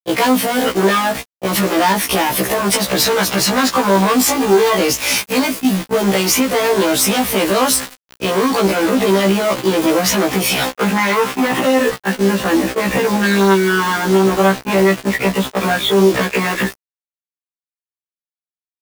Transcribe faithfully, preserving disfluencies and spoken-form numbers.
El cáncer, una enfermedad que afecta a muchas personas, personas como Montse Liñares. Tiene cincuenta y siete años y hace dos, en un control rutinario, le llegó esa noticia. Pues nada, yo fui a hacer, hace dos años, fui a hacer una mamografía de estas que haces por la sunta, que haces